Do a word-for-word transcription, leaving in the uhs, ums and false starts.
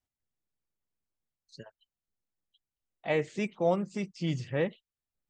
ऐसी कौन सी चीज है